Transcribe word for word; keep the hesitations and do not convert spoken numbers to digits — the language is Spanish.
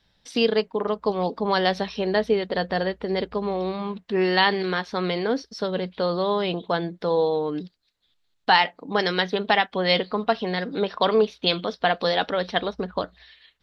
sí recurro como, como a las agendas y de tratar de tener como un plan más o menos, sobre todo en cuanto para, bueno, más bien para poder compaginar mejor mis tiempos, para poder aprovecharlos mejor.